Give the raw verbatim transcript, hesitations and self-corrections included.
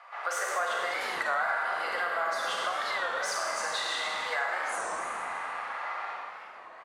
Você pode verificar e regravar suas próprias gravações antes de enviá-las.